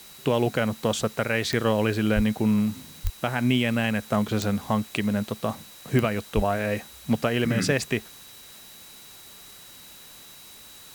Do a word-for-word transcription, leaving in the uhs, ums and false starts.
tuo lukenut tuossa, että Rei Shiro oli silleen niin kuin vähän niin ja näin, että onko se sen hankkiminen tota, hyvä juttu vai ei. Mutta ilmeisesti